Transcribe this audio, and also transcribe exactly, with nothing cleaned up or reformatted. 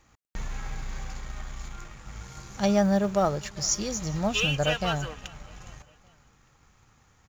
а я на рыбалочку съездим можно дорогая